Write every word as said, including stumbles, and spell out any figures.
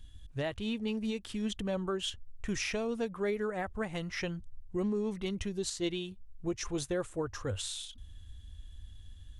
That evening the accused members, to show the greater apprehension, removed into the city, which was their fortress.